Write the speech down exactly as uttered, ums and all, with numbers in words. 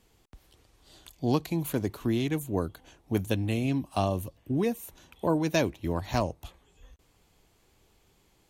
Looking for the creative work with the name of With or Without Your Help.